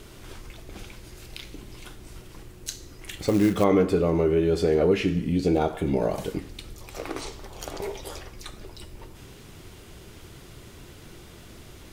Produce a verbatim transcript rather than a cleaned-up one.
Some dude commented on my video saying, I wish you'd use a napkin more often.